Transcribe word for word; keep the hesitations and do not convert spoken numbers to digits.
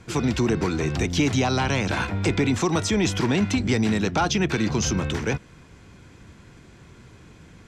Forniture e bollette, chiedi all'Arera e per informazioni e strumenti vieni nelle pagine per il consumatore